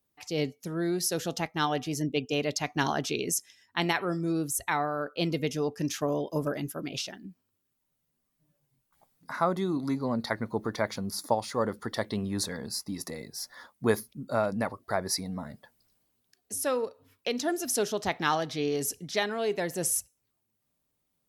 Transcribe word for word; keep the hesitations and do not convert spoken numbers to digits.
through social technologies and big data technologies, and that removes our individual control over information. How do legal and technical protections fall short of protecting users these days with uh, network privacy in mind? So in terms of social technologies, generally there's this